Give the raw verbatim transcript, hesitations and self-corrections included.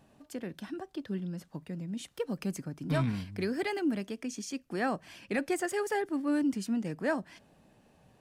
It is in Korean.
를 이렇게 한 바퀴 돌리면서 벗겨내면 쉽게 벗겨지거든요. 음. 그리고 흐르는 물에 깨끗이 씻고요. 이렇게 해서 새우살 부분 드시면 되고요.